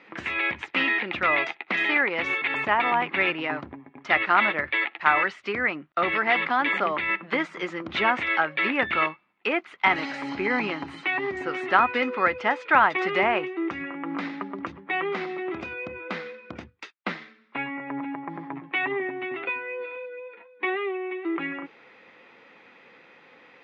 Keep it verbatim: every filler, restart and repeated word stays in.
Speed controls, Sirius, satellite radio, tachometer, power steering, overhead console. This isn't just a vehicle, it's an experience. So stop in for a test drive today.